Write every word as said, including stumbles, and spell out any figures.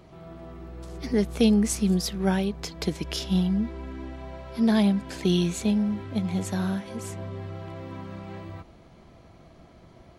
and the thing seems right to the king, and I am pleasing in his eyes.